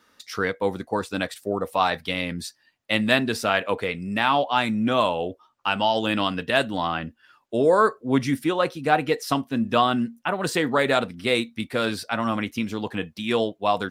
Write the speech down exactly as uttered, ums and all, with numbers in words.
trip over the course of the next four to five games and then decide, okay, now I know I'm all in on the deadline? Or would you feel like you got to get something done? I don't want to say right out of the gate, because I don't know how many teams are looking to deal while they're